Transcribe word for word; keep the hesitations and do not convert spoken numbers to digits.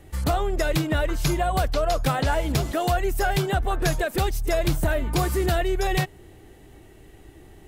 Boundary narishira watoroka line Gawari sign up opeta fyochi teri sign Kozi naribere